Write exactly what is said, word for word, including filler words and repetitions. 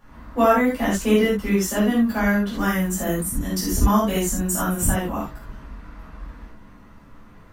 Water cascaded through seven carved lion's heads into small basins on the sidewalk.